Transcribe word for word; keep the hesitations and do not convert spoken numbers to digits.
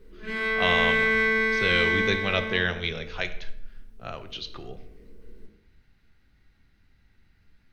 Um, so we like went up there and we like hiked, uh, which is cool.